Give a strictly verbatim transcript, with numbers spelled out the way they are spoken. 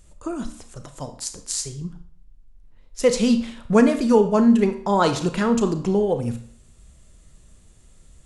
earth for the faults that seem. Said he, whenever your wondering eyes look out on the glory of